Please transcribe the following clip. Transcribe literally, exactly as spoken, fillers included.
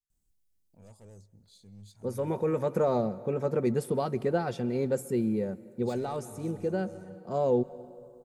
لا خلاص، مش مش بس هما هنجرب. كل فترة كل فترة بيدسوا بعض كده عشان ايه؟ بس ي... مش يولعوا هيقلب السين السين كده. اه. اه.